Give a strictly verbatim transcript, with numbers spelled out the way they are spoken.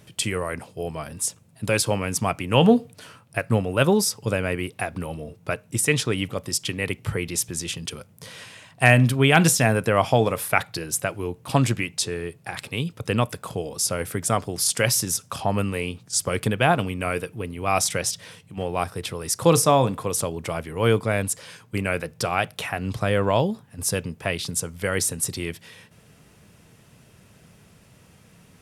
to your own hormones. And those hormones might be normal, at normal levels, or they may be abnormal. But essentially, you've got this genetic predisposition to it. And we understand that there are a whole lot of factors that will contribute to acne, but they're not the cause. So, for example, stress is commonly spoken about, and we know that when you are stressed, you're more likely to release cortisol, and cortisol will drive your oil glands. We know that diet can play a role, and certain patients are very sensitive